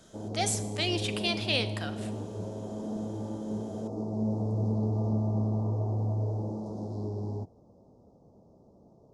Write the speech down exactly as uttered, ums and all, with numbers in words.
That's things you can't handcuff.